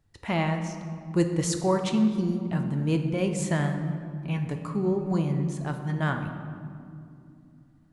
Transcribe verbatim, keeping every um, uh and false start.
passed, with the scorching heat of the midday sun and the cool winds of the night.